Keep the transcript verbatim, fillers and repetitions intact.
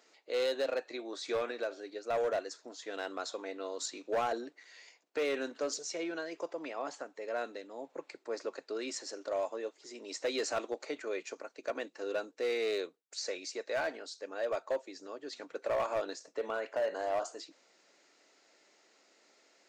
eh, de retribución y las leyes laborales funcionan más o menos igual. Pero entonces sí hay una dicotomía bastante grande, ¿no? Porque pues lo que tú dices, el trabajo de oficinista, y es algo que yo he hecho prácticamente durante seis, siete años, tema de back office, ¿no? Yo siempre he trabajado en este tema de cadena de abastecimiento.